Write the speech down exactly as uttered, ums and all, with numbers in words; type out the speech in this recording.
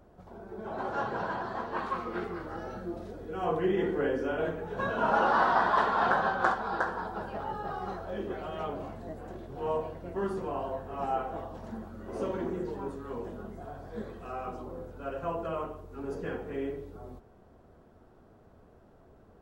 No, media praise, huh? um, well, first of all, uh, so many people in this room uh, that helped out on this campaign.